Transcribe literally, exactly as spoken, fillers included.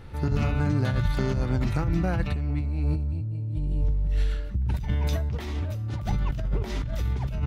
the loving, let the loving come back to me.